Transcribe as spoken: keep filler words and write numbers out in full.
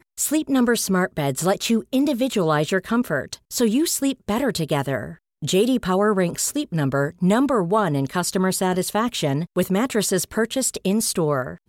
Sleep Number Smart Beds let you individualize your comfort so you sleep better together. J D Power ranks Sleep Number number one in customer satisfaction with mattresses purchased in-store.